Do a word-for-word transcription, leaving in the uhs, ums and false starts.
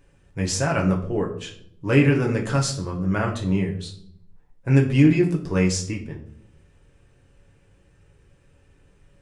They sat on the porch, later than the custom of the mountaineers, and the beauty of the place deepened.